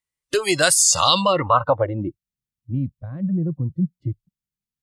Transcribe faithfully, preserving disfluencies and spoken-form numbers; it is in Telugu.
జుట్టు మీద సాంబారు మరక పడింది. నీ ప్యాంటు మీద కొంచెం చెట్టు